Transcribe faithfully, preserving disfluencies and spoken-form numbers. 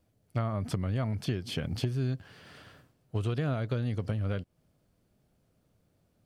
那怎么样借钱？其实我昨天来跟一个朋友在